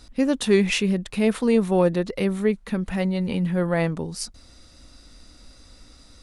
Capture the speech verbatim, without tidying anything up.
Hitherto she had carefully avoided every companion in her rambles.